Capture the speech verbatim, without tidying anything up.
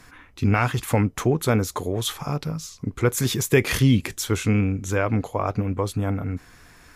die Nachricht vom Tod seines Großvaters. Und plötzlich ist der Krieg zwischen Serben, Kroaten und Bosniern an